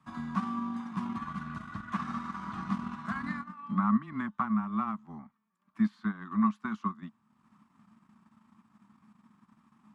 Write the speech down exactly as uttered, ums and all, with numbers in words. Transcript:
Να μην επαναλάβω τις γνωστές οδηγίες.